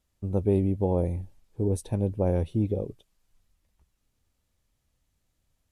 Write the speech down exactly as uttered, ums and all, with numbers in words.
the baby boy, who was tended by a he-goat.